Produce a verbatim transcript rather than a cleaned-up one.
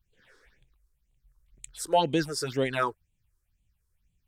Small businesses right now